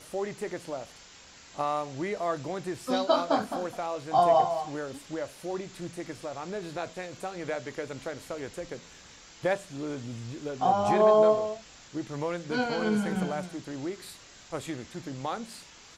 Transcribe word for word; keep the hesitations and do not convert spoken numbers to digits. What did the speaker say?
forty tickets left. Um, we are going to sell out at four thousand oh. tickets. We're, we have forty-two tickets left. I'm just not telling you that because I'm trying to sell you a ticket. That's a le le oh. legitimate number. We promoted, been promoting this thing for the last two, three weeks. Oh, excuse me, two, three months.